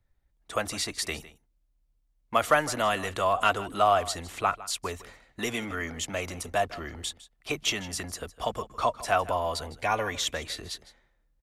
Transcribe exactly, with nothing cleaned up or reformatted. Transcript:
twenty sixteen. My friends and I lived our adult lives in flats with living rooms made into bedrooms, kitchens into pop-up cocktail bars and gallery spaces.